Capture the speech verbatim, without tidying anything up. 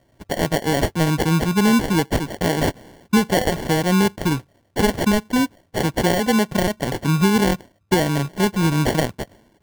neunzehnhundertsiebenundvierzig mit der Affäre Möckli. Fritz Möckli, Sozialdemokrat aus dem Jura, der einen Regierungsrat.